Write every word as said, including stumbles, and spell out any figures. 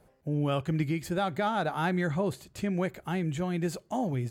Welcome to Geeks Without God. I'm your host, Tim Wick. I am joined as always